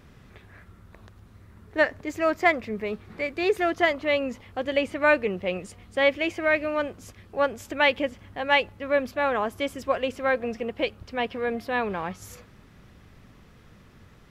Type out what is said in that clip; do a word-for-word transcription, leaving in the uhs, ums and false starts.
Look, this little tension thing. Th these little tension things are the Lisa Rogan things. So if Lisa Rogan wants wants to make it uh, make the room smell nice, this is what Lisa Rogan's going to pick to make a room smell nice.